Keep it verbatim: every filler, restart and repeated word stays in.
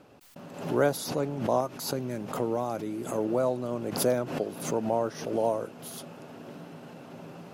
Wrestling, boxing, and karate are well-known examples for martial arts.